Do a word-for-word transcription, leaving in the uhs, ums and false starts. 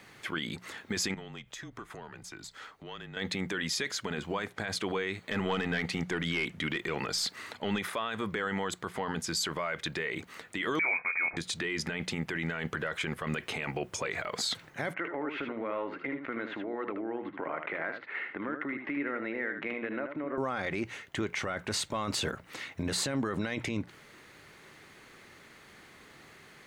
Three, missing only two performances, one in nineteen thirty-six when his wife passed away, and one in nineteen thirty-eight due to illness. Only five of Barrymore's performances survive today. The early is today's nineteen thirty-nine production from the Campbell Playhouse. After Orson Welles' infamous War of the Worlds broadcast, the Mercury Theater on the Air gained enough notoriety to attract a sponsor. In December of nineteen